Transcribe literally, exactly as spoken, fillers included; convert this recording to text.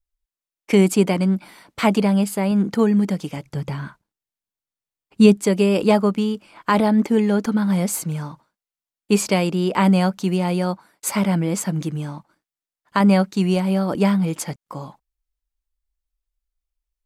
그 제단은 바디랑에 쌓인 돌무더기 같도다. 옛적에 야곱이 아람 들로 도망하였으며 이스라엘이 아내 얻기 위하여 사람을 섬기며 아내 얻기 위하여 양을 쳤고